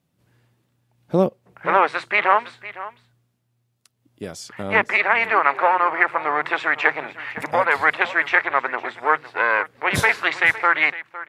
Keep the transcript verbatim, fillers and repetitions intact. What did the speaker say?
Hello. Hello, is this Pete Holmes? Pete Holmes? Yes. Um, yeah, Pete, how you doing? I'm calling over here from the rotisserie chicken. You bought a rotisserie chicken oven that was worth, uh, well, you basically saved thirty-eight